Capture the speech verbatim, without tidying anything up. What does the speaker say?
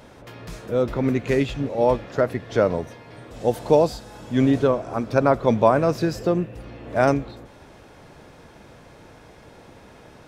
uh, communication or traffic channels. Of course, you need an antenna combiner system and